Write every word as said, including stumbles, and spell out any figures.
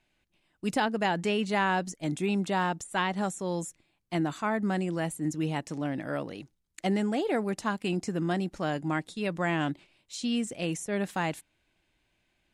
We talk about day jobs and dream jobs, side hustles, and the hard money lessons we had to learn early. And then later, we're talking to the money plug, Markia Brown. She's a certified